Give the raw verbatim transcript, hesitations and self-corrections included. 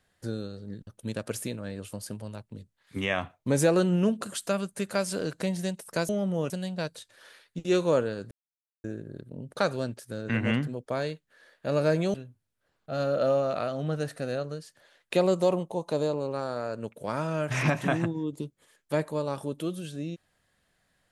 de, a comida aparecia, não é? Eles vão sempre onde há comida. Yeah. Mas ela nunca gostava de ter casa, cães dentro de casa com amor, nem gatos. E agora, de, um bocado antes da, da morte do Uhum. meu pai, ela ganhou a, a- a uma das cadelas, que ela dorme com a cadela lá no quarto e tudo, vai com ela à rua todos os dias.